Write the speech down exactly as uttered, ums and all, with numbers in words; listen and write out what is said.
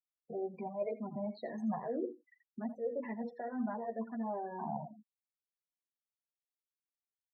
والجمارك ما كانتش أزمة قوي، بس بقيت الحاجات فعلا بعلقة دخل